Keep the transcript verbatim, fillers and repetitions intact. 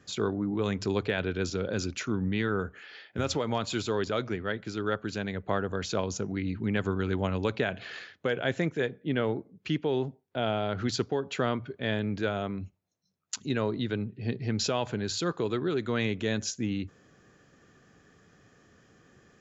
or are we willing to look at it as a as a true mirror? And that's why monsters are always ugly, right? Because they're representing a part of ourselves that we we never really want to look at. But I think that, you know, people uh, who support Trump and, um, you know, even h- himself and his circle, they're really going against the